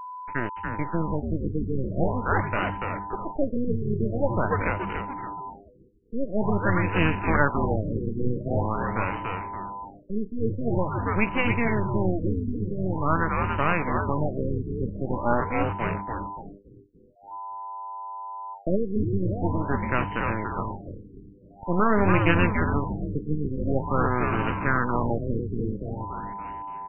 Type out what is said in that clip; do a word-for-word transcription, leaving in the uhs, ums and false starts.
We can't get into modern society if we're not willing to consider our viewpoints. Everything is discussed today. And really when we get into the, the, the, the paranormal things,